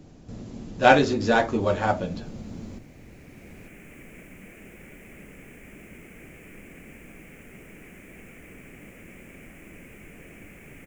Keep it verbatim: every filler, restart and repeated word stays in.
That is exactly what happened.